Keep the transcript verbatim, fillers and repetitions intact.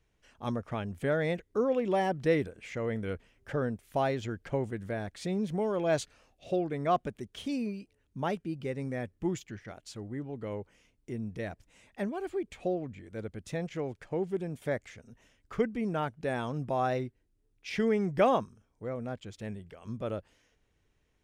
Omicron variant, early lab data showing the current Pfizer COVID vaccines more or less holding up, but the key might be getting that booster shot, so we will go in depth. And what if we told you that a potential COVID infection could be knocked down by chewing gum? Well, not just any gum, but a